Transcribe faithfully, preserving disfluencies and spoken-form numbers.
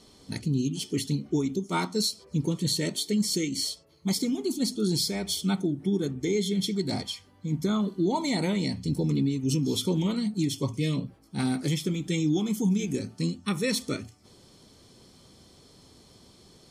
Aracnídeos, pois tem oito patas, enquanto insetos têm seis. Mas tem muita influência dos insetos na cultura desde a antiguidade. Então, o Homem-Aranha tem como inimigos o mosca humana e o escorpião. A, a gente também tem o Homem-Formiga, tem a Vespa.